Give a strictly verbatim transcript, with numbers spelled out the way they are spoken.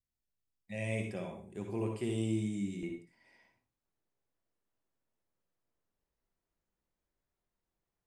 É, então, eu coloquei.